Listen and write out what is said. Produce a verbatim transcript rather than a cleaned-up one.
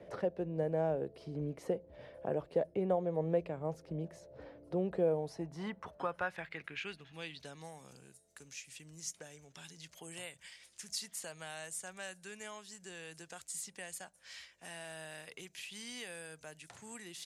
très peu de nanas qui mixaient, alors qu'il y a énormément de mecs à Reims qui mixent. Donc euh, on s'est dit pourquoi pas faire quelque chose. Donc moi évidemment, euh, comme je suis féministe, bah, ils m'ont parlé du projet. Tout de suite ça m'a ça m'a donné envie de, de participer à ça. Euh, et puis euh, bah du coup les filles